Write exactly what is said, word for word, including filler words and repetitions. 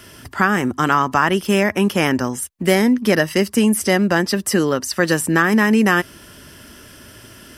Prime on all body care and candles. Then get a fifteen stem bunch of tulips for just nine ninety-nine.